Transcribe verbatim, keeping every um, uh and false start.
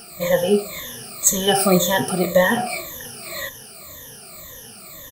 heavy, so you definitely can't put it back.